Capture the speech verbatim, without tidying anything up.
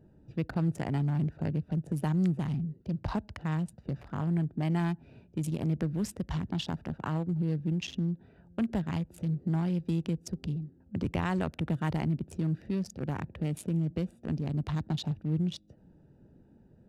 Willkommen zu einer neuen Folge von Zusammensein, dem Podcast für Frauen und Männer, die sich eine bewusste Partnerschaft auf Augenhöhe wünschen und bereit sind, neue Wege zu gehen. Und egal, ob du gerade eine Beziehung führst oder aktuell Single bist und dir eine Partnerschaft wünschst,